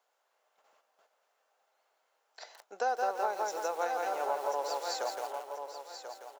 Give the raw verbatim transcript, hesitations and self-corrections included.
Да, давай, задавай мне вопрос, все.